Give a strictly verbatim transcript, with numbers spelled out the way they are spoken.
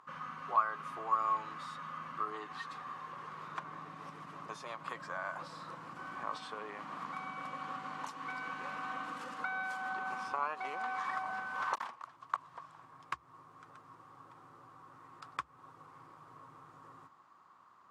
wired four ohms, bridged. This amp kicks ass. I'll show you. Get inside here.